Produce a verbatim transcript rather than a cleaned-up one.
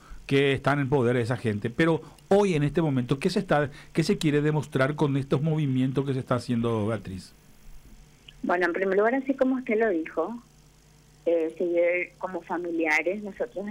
que están en poder de esa gente. Pero hoy, en este momento, ¿qué se está, qué se quiere demostrar con estos movimientos que se está haciendo, Beatriz? Bueno, en primer lugar, así como usted lo dijo, eh, seguir como familiares, nosotros